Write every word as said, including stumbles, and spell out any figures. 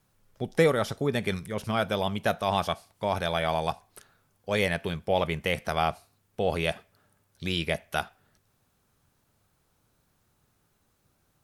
Mutta teoriassa kuitenkin, jos me ajatellaan mitä tahansa kahdella jalalla ojennetuin polvin tehtävää pohje liikettä,